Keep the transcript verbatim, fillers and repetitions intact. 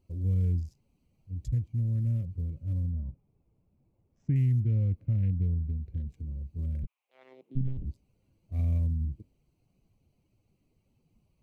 was intentional or not, but I don't know. Seemed uh, kind of intentional, but um,